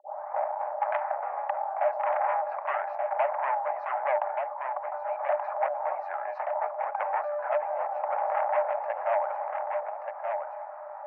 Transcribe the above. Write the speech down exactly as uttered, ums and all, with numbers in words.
As the world's first micro-laser welder, micro-laser X one laser is equipped with the most cutting-edge laser weapon technology. Weapon technology.